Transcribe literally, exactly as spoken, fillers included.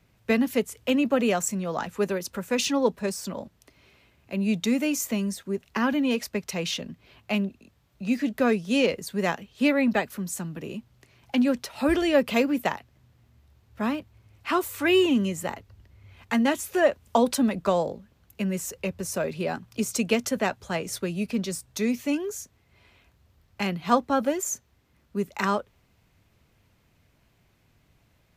benefits anybody else in your life, whether it's professional or personal, and you do these things without any expectation, and you could go years without hearing back from somebody, and you're totally okay with that, right? How freeing is that? And that's the ultimate goal in this episode here, is to get to that place where you can just do things and help others without